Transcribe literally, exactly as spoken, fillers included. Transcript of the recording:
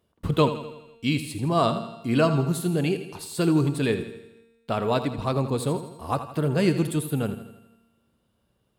అద్భుతం! ఈ సినిమా ఇలా ముగుస్తుందని అస్సలు ఊహించలేదు. తర్వాతి భాగం కోసం ఆత్రంగా ఎదురుచూస్తున్నాను.